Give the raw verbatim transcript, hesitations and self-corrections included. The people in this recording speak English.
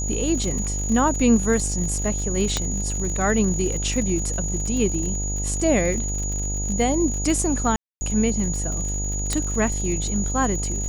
The agent, not being versed in speculations regarding the attributes of the deity, stared, then, disinclined to commit himself, took refuge in platitude.